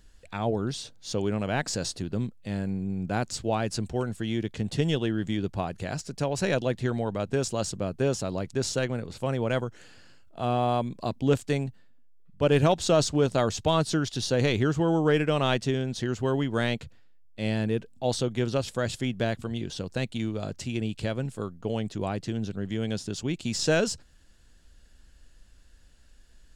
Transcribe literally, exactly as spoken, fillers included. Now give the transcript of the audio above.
hours, so we don't have access to them. And that's why it's important for you to continually review the podcast to tell us, hey, I'd like to hear more about this, less about this. I like this segment. It was funny, whatever. Um, uplifting. But it helps us with our sponsors to say, hey, here's where we're rated on iTunes. Here's where we rank. And it also gives us fresh feedback from you. So thank you, uh, T and E Kevin, for going to iTunes and reviewing us this week. He says,